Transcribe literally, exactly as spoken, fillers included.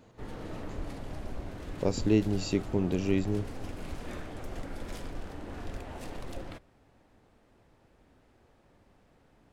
Последние секунды жизни.